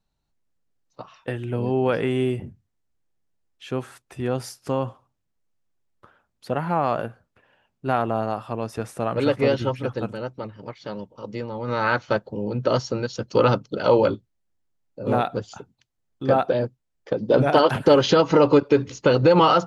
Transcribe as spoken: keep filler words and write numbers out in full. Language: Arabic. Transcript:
صح، اللي قول هو يلا. ايه؟ شفت يا اسطى؟ بصراحة لا لا لا، خلاص يا اسطى، لا مش بقول لك ايه هختار يا دي، مش شفرة هختار دي. البنات، ما نحورش على بعضينا، وانا عارفك وانت اصلا نفسك تقولها في الاول. تمام لا بس. لا كذاب. كذاب، انت لا. اكتر شفرة كنت بتستخدمها